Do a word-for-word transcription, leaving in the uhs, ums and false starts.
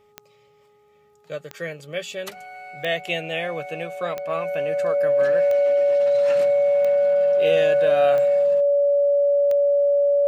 Got the transmission back in there with the new front pump and new torque converter. It uh,